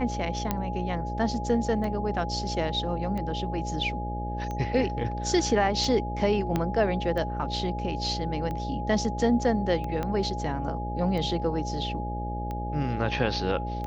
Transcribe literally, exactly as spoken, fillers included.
看起来像那个样子，但是真正那个味道吃起来的时候，永远都是未知数。因为吃起来是可以，我们个人觉得好吃，可以吃没问题，但是真正的原味是怎样的，永远是一个未知数。嗯，那确实，